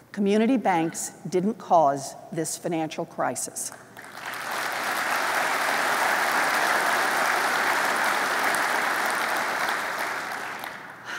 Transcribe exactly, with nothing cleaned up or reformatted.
Community banks didn't cause this financial crisis.